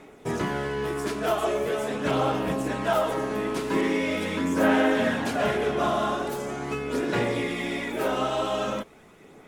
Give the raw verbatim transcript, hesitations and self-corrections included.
It's enough, it's enough, it's enough. Kings and vagabonds.